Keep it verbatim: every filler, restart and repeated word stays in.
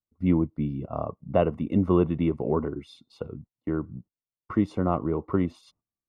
view would be uh, that of the invalidity of orders. So your priests are not real priests.